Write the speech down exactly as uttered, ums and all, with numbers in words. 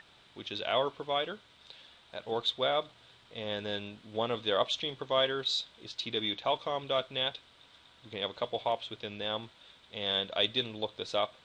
which is our provider at OryxWeb, and then one of their upstream providers is T W Telcom dot net. You can have a couple hops within them, and I didn't look this up